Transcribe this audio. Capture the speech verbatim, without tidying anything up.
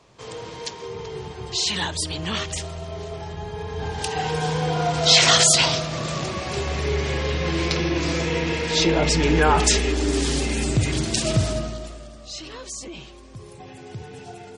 She loves me not. She loves me. She loves me not.